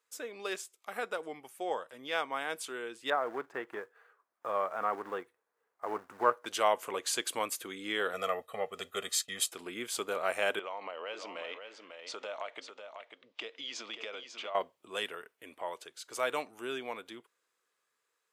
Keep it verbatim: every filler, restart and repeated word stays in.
same list. I had that one before, and yeah, my answer is yeah, I would take it, uh, and I would like, I would work the job for like six months to a year, and then I would come up with a good excuse to leave, so that I had it on my resume, on my resume so that I could, so that I could get easily get, get a easily. job later in politics, because I don't really want to do.